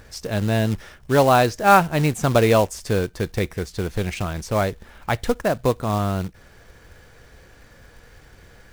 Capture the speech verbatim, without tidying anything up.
and then realized, ah, I need somebody else to, to take this to the finish line. So I, I took that book on